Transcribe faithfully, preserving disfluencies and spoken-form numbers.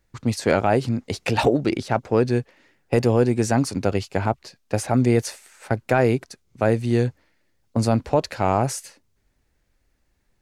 mich zu erreichen. Ich glaube, ich habe heute, hätte heute Gesangsunterricht gehabt. Das haben wir jetzt vergeigt, weil wir unseren Podcast